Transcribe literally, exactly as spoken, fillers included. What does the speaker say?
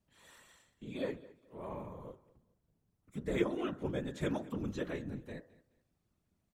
이게 어, 그 내용을 보면 제목도 문제가 있는데